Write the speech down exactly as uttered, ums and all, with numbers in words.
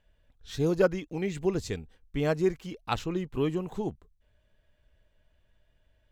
শেহজাদী উনিশ বলেছেন, পেঁয়াজের কি আসলেই প্রয়োজন খুব